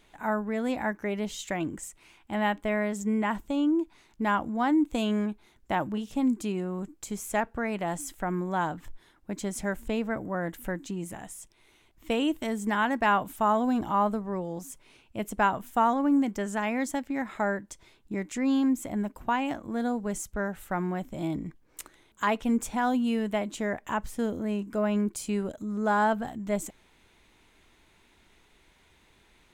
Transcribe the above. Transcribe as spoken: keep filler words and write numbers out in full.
are really our greatest strengths, and that there is nothing, not one thing that we can do to separate us from love, which is her favorite word for Jesus. Faith is not about following all the rules. It's about following the desires of your heart, your dreams, and the quiet little whisper from within. I can tell you that you're absolutely going to love this.